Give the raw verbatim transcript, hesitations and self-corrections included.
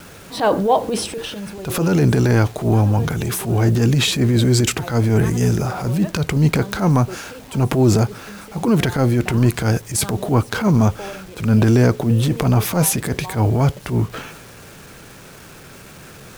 Tafadhali endelea kuwa mwangalifu. Haijalishi vizuizi tutakavyoregeza havitatumika kama tunapouza. Hakuna vitakavyotumika isipokuwa kama tunaendelea kujipa nafasi katika watu